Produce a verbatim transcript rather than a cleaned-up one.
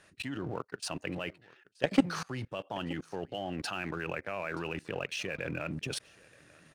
computer work or something, like that can creep up on you for a long time where you're like, oh, I really feel like shit and I'm just